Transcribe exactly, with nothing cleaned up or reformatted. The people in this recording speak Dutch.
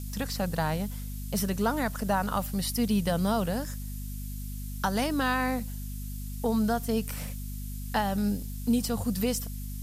terug zou draaien, is dat ik langer heb gedaan over mijn studie dan nodig. Alleen maar omdat ik um, niet zo goed wist